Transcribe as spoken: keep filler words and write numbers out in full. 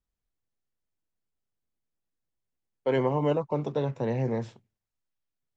Pero ¿y más o menos cuánto te gastarías en eso?